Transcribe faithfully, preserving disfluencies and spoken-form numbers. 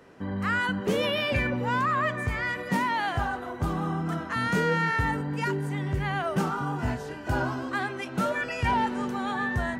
I'll be your bartender. I've got to know I'm the only other woman